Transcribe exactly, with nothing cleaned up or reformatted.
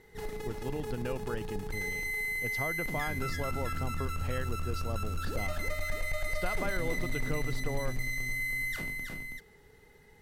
with little to no break-in period. It's hard to find this level of comfort paired with this level of style. Stop by your local Tacova store